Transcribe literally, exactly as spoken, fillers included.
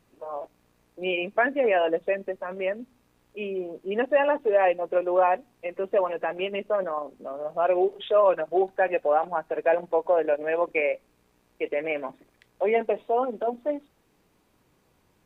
no, mi infancia y adolescentes también, y, y no se da en la ciudad, en otro lugar. Entonces, bueno, también eso no, no, nos da orgullo, nos gusta que podamos acercar un poco de lo nuevo que, que tenemos. Hoy empezó, entonces,